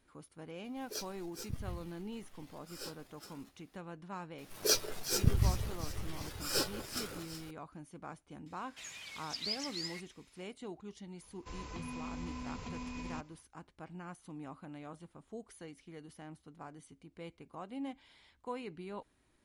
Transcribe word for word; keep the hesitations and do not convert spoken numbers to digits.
ostvarenja koje je uticalo na niz kompozitora tokom čitava dva veka. Među poštovaocima ove kompozicije bio je Johann Sebastian Bach, a delovi muzičkog cveća uključeni su i u slavni traktat Gradus ad Parnassum Johana Jozefa Fuchsa iz hiljadu sedamsto dvadeset pete. godine, koji je bio